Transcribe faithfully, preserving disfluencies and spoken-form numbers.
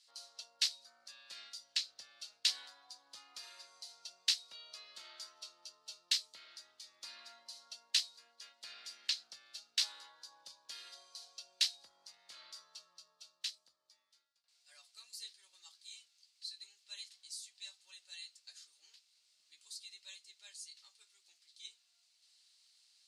Comme vous avez pu le remarquer, ce démonte palette est super pour les palettes à chevrons, mais pour ce qui est des palettes épales, c'est un peu plus compliqué.